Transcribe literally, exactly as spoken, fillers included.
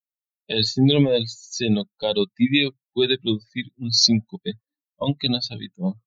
El síndrome del seno carotídeo puede producir un síncope, aunque no es habitual.